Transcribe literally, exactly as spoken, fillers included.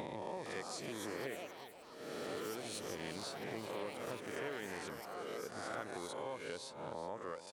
Presbyterianism. At this time he was cautious, moderate.